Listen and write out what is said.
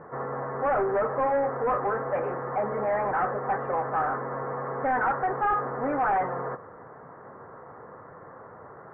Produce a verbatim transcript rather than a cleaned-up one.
We're a local Fort Worth-based engineering and architectural firm. Here in our print shop, we run